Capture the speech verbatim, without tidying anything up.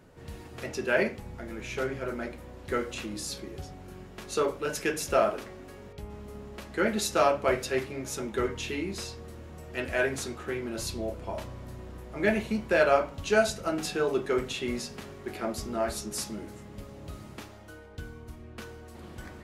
And today I'm going to show you how to make goat cheese spheres. So let's get started. I'm going to start by taking some goat cheese and adding some cream in a small pot. I'm going to heat that up just until the goat cheese becomes nice and smooth.